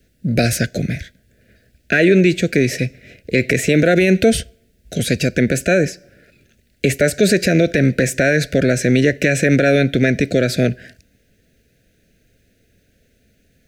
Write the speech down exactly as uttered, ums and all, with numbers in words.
vas a comer. Hay un dicho que dice, el que siembra vientos, cosecha tempestades. ¿Estás cosechando tempestades por la semilla que has sembrado en tu mente y corazón